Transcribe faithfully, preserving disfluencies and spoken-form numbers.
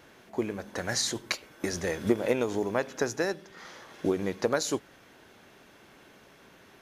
كل ما التمسك يزداد، بما ان الظلمات بتزداد وان التمسك